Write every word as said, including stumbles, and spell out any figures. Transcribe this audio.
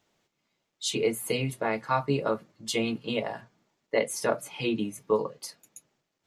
She is saved by a copy of "Jane Eyre" that stops Hades' bullet.